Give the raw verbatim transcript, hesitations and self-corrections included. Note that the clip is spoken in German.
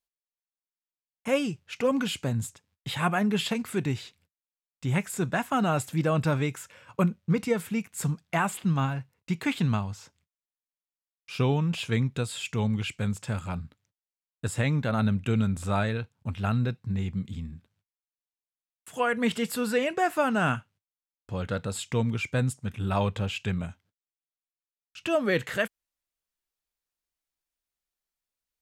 Hey, Sturmgespenst, ich habe ein Geschenk für dich. Die Hexe Befana ist wieder unterwegs und mit ihr fliegt zum ersten Mal die Küchenmaus. Schon schwingt das Sturmgespenst heran. Es hängt an einem dünnen Seil und landet neben ihnen. »Freut mich, dich zu sehen, Befana«, poltert das Sturmgespenst mit lauter Stimme. »Sturm weht kräftig.«